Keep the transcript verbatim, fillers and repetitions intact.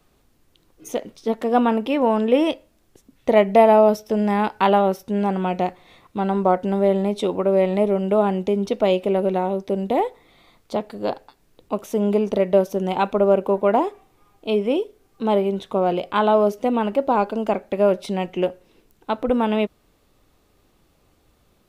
చక్కగా మనకి only thread ఎలా వస్తుందా అలా వస్తుందన్నమాట. మనం బొటన వేలుని చూపుడు వేలుని రెండు అంటించి పైకి ఇలా లాగుతుంటే చక్కగా ఒక సింగిల్ థ్రెడ్ వస్తుంది. అప్పటి వరకు కూడా ఇది మరిగించుకోవాలి. అలా వస్తే మనకి పాకం కరెక్ట్గా వచ్చినట్లు. అప్పుడు మనం